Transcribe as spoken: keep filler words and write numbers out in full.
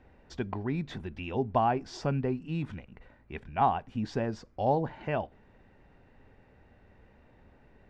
agree to the deal by Sunday evening. If not, he says all hell